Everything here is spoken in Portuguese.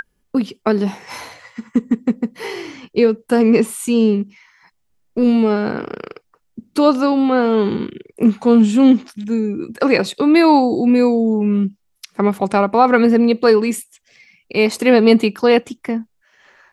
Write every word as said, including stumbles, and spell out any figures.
Ui, olha, eu tenho assim uma toda uma um conjunto de aliás, o meu o meu está-me a faltar a palavra, mas a minha playlist é extremamente eclética,